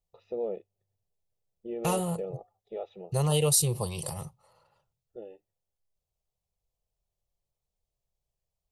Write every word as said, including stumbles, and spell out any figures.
すごい有名だっあたような気がしまー、す。七色シンフォニーかな。はい。